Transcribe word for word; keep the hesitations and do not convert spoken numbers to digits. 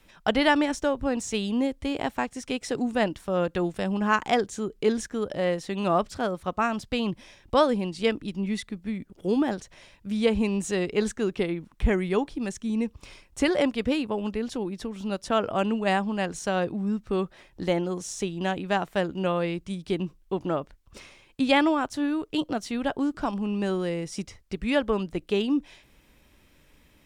Og det der med at stå på en scene, det er faktisk ikke så uvant for Dofa. Hun har altid elsket at synge og optræde fra barns ben, både i hendes hjem i den jyske by Romalt, via hendes øh, elskede karaoke-maskine, til M G P, hvor hun deltog i to tusind og tolv, og nu er hun altså ude på landets scener, i hvert fald når øh, de igen åbner op. I januar tyve enogtyve, der udkom hun med øh, sit debutalbum The Game,